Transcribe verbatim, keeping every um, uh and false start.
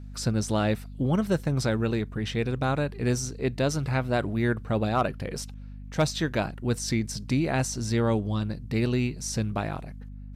in his life, one of the things I really appreciated about it, it is it doesn't have that weird probiotic taste. Trust your gut with Seed's D S zero one Daily Synbiotic.